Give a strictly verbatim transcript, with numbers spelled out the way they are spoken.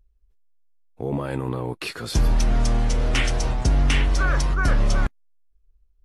お前の名を聞かせて。